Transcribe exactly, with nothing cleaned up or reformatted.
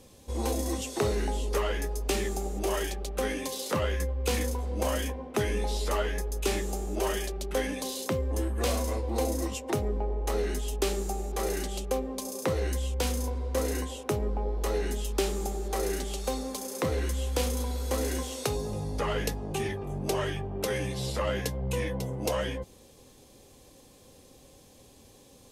Sidekick, white.